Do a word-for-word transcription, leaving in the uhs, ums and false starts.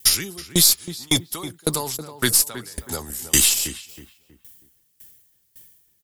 Живопись не только должна представлять нам вещи,